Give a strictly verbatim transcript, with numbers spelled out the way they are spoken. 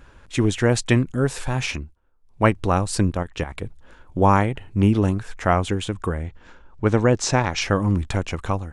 She was dressed in Earth fashion, white blouse and dark jacket, wide, knee-length trousers of gray, with a red sash her only touch of color.